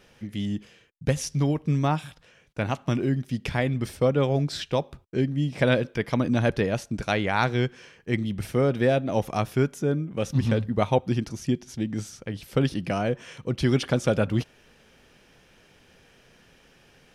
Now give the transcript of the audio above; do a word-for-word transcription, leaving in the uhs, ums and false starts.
irgendwie Bestnoten macht, dann hat man irgendwie keinen Beförderungsstopp. Irgendwie kann er, da kann man innerhalb der ersten drei Jahre irgendwie befördert werden auf A vierzehn, was mich mhm. halt überhaupt nicht interessiert. Deswegen ist es eigentlich völlig egal. Und theoretisch kannst du halt da durch.